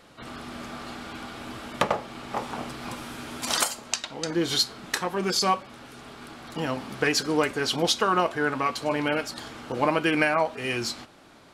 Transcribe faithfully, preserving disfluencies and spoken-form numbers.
What we're going to do is just cover this up, you know, basically like this. And we'll stir it up here in about twenty minutes. But what I'm going to do now is